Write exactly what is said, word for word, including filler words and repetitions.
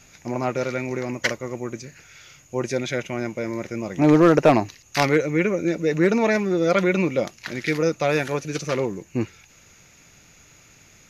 നമ്മുടെ നാട്ടുകാരെല്ലാം കൂടി വന്ന് പടക്കമൊക്കെ പൊട്ടിച്ച് ഓടിച്ചതിന് ശേഷമാണ് ഞാൻ പയ്യമ്പലത്തിൽ നിന്ന് ഇറങ്ങി. വീട് അടുത്താണോ? ആ വീട് വീടെന്ന് പറയാൻ വേറെ വീടൊന്നുമില്ല. എനിക്ക് ഇവിടെ താഴെ ഞങ്ങൾ വെച്ചിട്ട് സ്ഥലമേ ഉള്ളൂ.